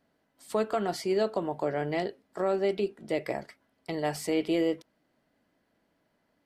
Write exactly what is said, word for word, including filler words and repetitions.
Fue conocido como Coronel Roderick Decker en la serie de televisión.